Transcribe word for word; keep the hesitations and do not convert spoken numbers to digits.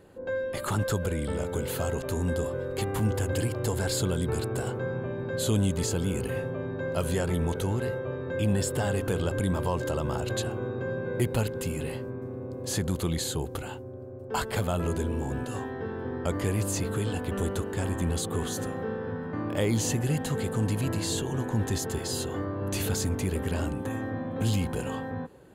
E quanto brilla quel faro tondo che punta dritto verso la libertà. Sogni di salire, avviare il motore, innestare per la prima volta la marcia e partire, seduto lì sopra, a cavallo del mondo. Accarezzi quella che puoi toccare di nascosto. È il segreto che condividi solo con te stesso. Ti fa sentire grande, libero.